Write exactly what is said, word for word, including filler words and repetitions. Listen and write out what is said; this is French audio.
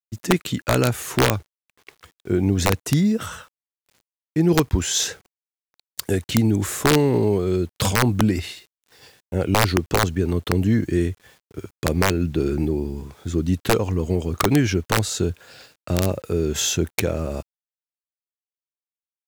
qui à la fois euh, nous attirent et nous repoussent, euh, qui nous font euh, trembler. Hein, là, je pense bien entendu, et euh, pas mal de nos auditeurs l'auront reconnu, je pense à euh, ce qu'a